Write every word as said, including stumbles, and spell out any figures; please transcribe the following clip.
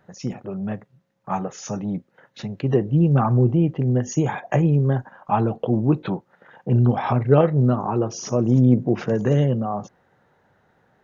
المسيح له المجد على الصليب. عشان كده دي معمودية المسيح قايمة على قوته، انه حررنا على الصليب وفدانا.